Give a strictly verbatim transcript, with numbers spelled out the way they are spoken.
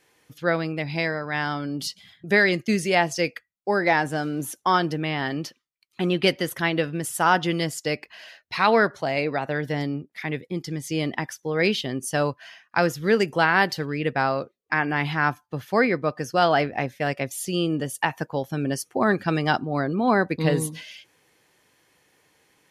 throwing their hair around, very enthusiastic orgasms on demand. And you get this kind of misogynistic power play rather than kind of intimacy and exploration. So I was really glad to read about, and I have before your book as well, I, I feel like I've seen this ethical feminist porn coming up more and more because mm.